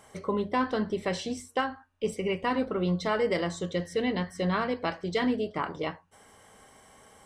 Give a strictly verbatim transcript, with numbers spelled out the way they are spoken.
del Comitato Antifascista e segretario provinciale dell'Associazione Nazionale Partigiani d'Italia.